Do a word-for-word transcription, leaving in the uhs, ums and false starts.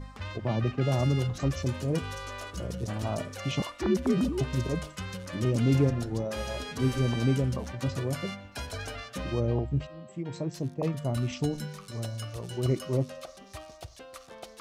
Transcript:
وبعد كده عملوا مسلسل تالت آه، بتاع في شخصيتين جداد اللي هي ميجان وميجان وميجان بقوا في مسلسل واحد. و- وفي في مسلسل تاني بتاع ميشون و- وريك وريك